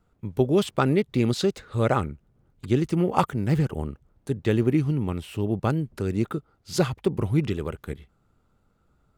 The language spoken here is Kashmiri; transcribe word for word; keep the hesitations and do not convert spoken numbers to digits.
بہٕ گوس پننہ ٹیمہ سۭتۍ حٲران ییٚلہ تمو اکھ نویر اوٚن تہٕ ڈلیوری ہنٛد منصوبہٕ بند تٲریخہٕ زٕ ہفتہٕ برٛونٛہٕے ڈلیور کٔرۍ۔